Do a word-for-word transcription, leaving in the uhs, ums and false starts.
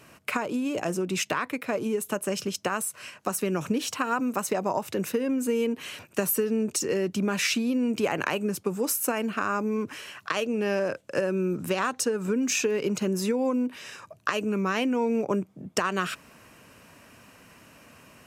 K I, also die starke K I ist tatsächlich das, was wir noch nicht haben, was wir aber oft in Filmen sehen. Das sind äh, die Maschinen, die ein eigenes Bewusstsein haben, eigene ähm, Werte, Wünsche, Intentionen, eigene Meinungen und danach